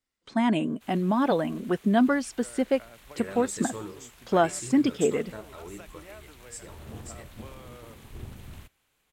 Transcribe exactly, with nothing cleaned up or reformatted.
planning, and modeling with numbers specific to Portsmouth, plus syndicated